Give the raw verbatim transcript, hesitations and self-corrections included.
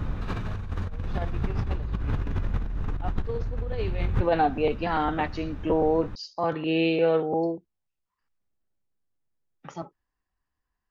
शादी की उसमें लगी थी। अब तो उसको पूरा इवेंट बना दिया है कि हाँ मैचिंग क्लोथ्स और ये और वो सब।